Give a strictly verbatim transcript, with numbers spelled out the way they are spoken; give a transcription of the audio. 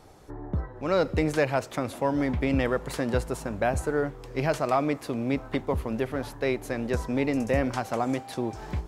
One of the things that has transformed me being a Represent Justice ambassador, it has allowed me to meet people from different states, and just meeting them has allowed me to